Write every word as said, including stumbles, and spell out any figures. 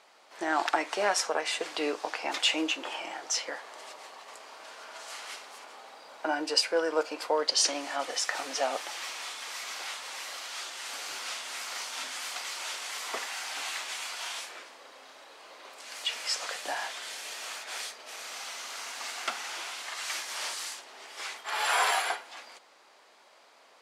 Now, I guess what I should do, okay, I'm changing hands here. And I'm just really looking forward to seeing how this comes out. Jeez, look at that.